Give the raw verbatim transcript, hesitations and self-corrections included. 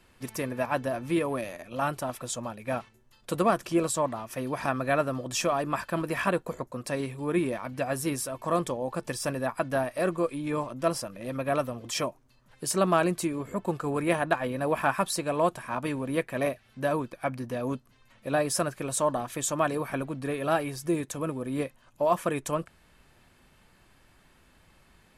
jirteen idaacadda V O A laanta afka Soomaaliga. toddobaadkii la soo dhaafay waxaa magaalada Muqdisho ay maxkamadii xarig ku xukuntay wariye Cabdicasiis Koronto oo ka tirsan idaacadda Ergo iyo Dalsan ee magaalada Muqdisho. isla maalintii uu xukunka wariyaha dhacayna waxaa xabsiga loo taxaabay wariye kale Daawud Cabdi Daawud. ilaa sanadkii la soo dhaafay Soomaaliya waxaa lagu diray ilaa siddeed iyo toban wariye oo afar iyo toban